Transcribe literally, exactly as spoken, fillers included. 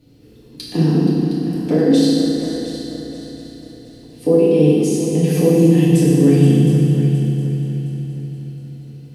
Um, first, forty days and forty nights of rain.